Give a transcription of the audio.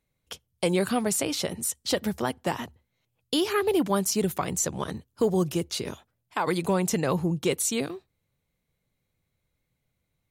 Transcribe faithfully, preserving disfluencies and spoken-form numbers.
And your conversations should reflect that. eHarmony wants you to find someone who will get you. How are you going to know who gets you?